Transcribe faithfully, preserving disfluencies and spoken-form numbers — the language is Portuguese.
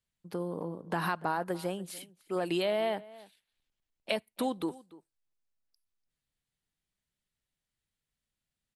do, da rabada, gente. Aquilo ali é, é tudo.